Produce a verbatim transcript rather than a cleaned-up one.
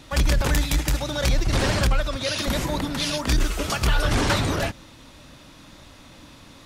படிக்கிற தமிழில் இருக்குது பொதுமறை எதுக்கு விலகிற பழக்கம் எனக்கு எப்போதும் என்னோடு இருக்கும் பட்டாளம்